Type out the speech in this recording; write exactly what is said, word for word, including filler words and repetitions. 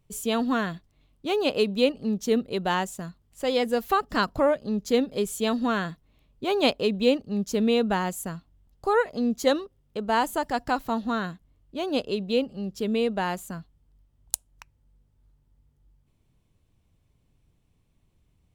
esia ho a, yɛnya ebien nkyɛm ebaasa. Sɛ yɛdze fa ka kor nkyɛm esia ho a, yɛnya ebien nkyɛm ebaasa. Kor nkyɛm ebaasa kaka fa ho a, yɛnya ebien nkyɛm ebaasa.